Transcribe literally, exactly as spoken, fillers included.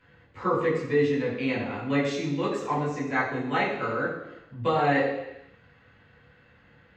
perfect vision of Anna. Like, she looks almost exactly like her, but